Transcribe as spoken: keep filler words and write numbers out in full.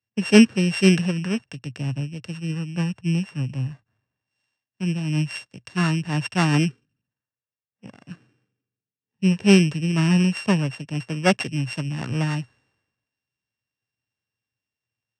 We simply seemed to have drifted together because we were both miserable. And then as the time passed on, well, you came to be my only solace against the wretchedness of that life.